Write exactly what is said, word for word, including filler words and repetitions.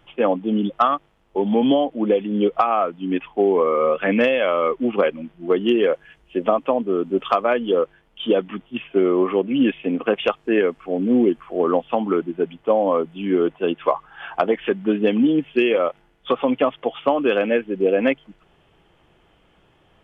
c'est en deux mille un, au moment où la ligne A du métro euh, rennais euh, ouvrait. Donc vous voyez, euh, c'est vingt ans de, de travail euh, qui aboutissent euh, aujourd'hui, et c'est une vraie fierté pour nous et pour l'ensemble des habitants euh, du euh, territoire. Avec cette deuxième ligne, c'est euh, soixante-quinze pour cent des Rennaises et des Rennais qui